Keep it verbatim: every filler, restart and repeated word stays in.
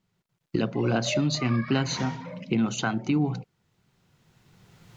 La población se emplaza en los antiguos